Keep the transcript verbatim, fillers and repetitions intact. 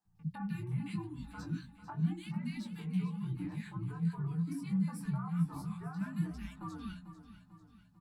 अनेक देश में पड़ोसी देशक नाम सँ जानल जाइत छल।